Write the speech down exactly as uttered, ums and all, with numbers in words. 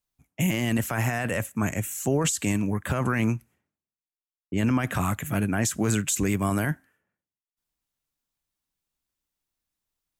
And if I had, if my if foreskin were covering the end of my cock, if I had a nice wizard sleeve on there,